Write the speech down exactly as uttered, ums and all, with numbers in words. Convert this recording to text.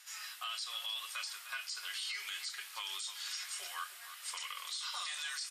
Uh, so all the festive pets and their humans could pose for photos. Huh. And there's